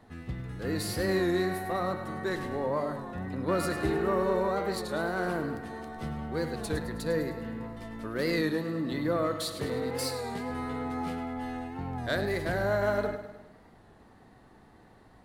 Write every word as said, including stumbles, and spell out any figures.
They say he fought the big war and was a hero of his time, with a ticker tape parade in New York streets. And he had a